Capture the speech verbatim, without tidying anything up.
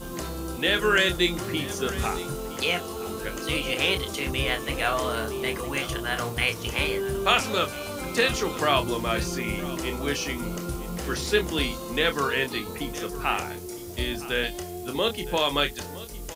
Never-ending pizza pie. Yep. Okay. As soon as you hand it to me, I think I'll uh, make a wish on that old nasty hand. Possum, a potential problem I see in wishing for simply never-ending pizza pie is that the monkey paw might